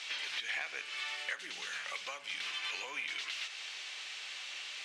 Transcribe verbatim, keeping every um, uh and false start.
to have it everywhere, above you, below you.